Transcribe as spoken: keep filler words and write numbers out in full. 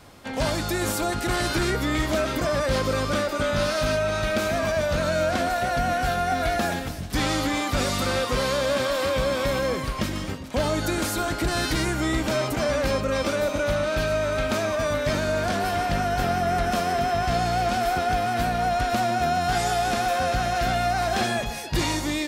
Oj ti sve kredi vive bre bre bre bre. Ti vive bre bre. Oj ti sve kredi vive bre bre bre bre.